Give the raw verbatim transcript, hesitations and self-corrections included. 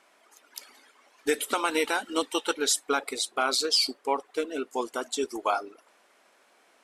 De tota manera, no totes les plaques base suporten el voltatge dual.